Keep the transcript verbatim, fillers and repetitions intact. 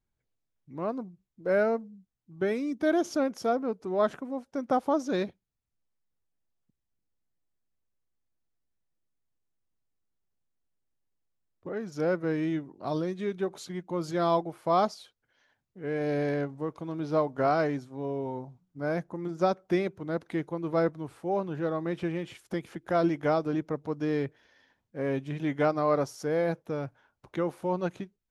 Mano, é bem interessante, sabe? Eu, eu acho que eu vou tentar fazer. Pois é, velho. Além de, de eu conseguir cozinhar algo fácil, é, vou economizar o gás, vou, né, economizar tempo, né? Porque quando vai no forno, geralmente a gente tem que ficar ligado ali para poder é, desligar na hora certa, porque o forno aqui.